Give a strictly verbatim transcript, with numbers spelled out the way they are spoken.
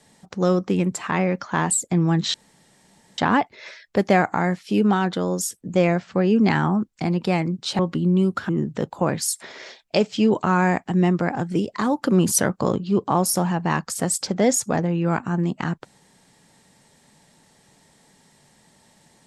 upload the entire class in one shot, but there are a few modules there for you now. And again, will be new to the course. If you are a member of the Alchemy Circle, you also have access to this, whether you are on the app